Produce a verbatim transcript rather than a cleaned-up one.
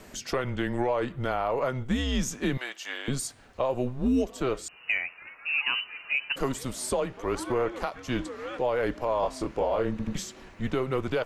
It's trending right now, and these images of a water coast of Cyprus were captured by a passerby. You don't know the